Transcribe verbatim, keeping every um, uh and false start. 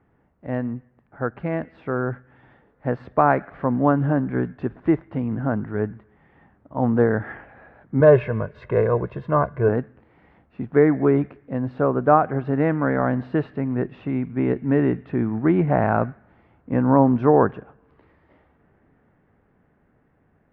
and her cancer has spiked from one hundred to fifteen hundred on their measurement scale, which is not good. She's very weak, and so the doctors at Emory are insisting that she be admitted to rehab in Rome, Georgia.